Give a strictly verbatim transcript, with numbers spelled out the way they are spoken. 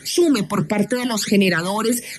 sume por parte de los generadores